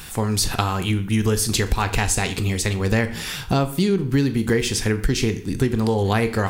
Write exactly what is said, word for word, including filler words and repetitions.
platforms uh, you, you listen to your podcast at. You can hear us anywhere there. Uh, if you would really be gracious, I'd appreciate leaving a little like or